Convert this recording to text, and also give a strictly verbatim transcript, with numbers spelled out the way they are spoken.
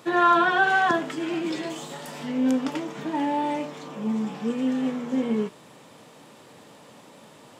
Lord Jesus, you pray and heal me.